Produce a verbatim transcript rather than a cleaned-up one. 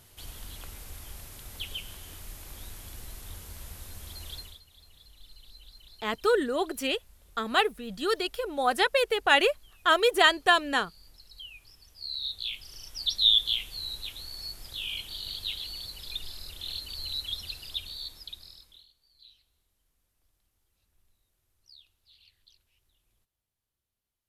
এত লোক যে আমার ভিডিও দেখে মজা পেতে পারে আমি জানতাম না!